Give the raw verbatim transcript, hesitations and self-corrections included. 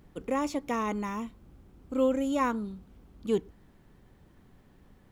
หยุดราชการนะรู้หรือยังหยุด